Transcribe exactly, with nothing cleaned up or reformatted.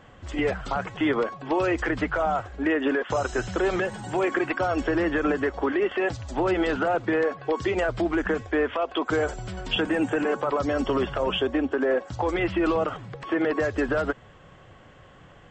fie active. Voi critica legile foarte strâmbe, voi critica înțelegerile de culise, voi miza pe opinia publică, pe faptul că ședințele Parlamentului sau ședințele comisiilor se mediatizează.